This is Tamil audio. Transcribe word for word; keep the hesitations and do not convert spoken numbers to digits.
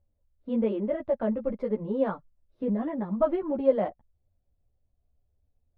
இந்த எந்திரத்தை கண்டுபிடிச்சது நீயா? என்னால நம்பவே முடியல.